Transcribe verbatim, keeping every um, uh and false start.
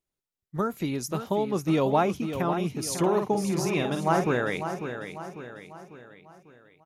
Murphy is the Murphy home of the Owyhee County Historical Museum and Library.